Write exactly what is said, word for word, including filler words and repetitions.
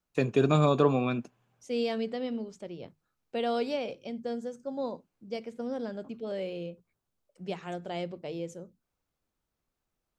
sentirnos en otro momento. Sí, a mí también me gustaría. Pero oye, entonces como, ya que estamos hablando tipo de viajar a otra época y eso,